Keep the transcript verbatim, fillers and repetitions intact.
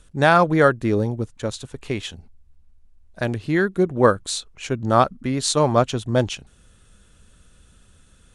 Now we are dealing with justification. And here good works should not be so much as mentioned.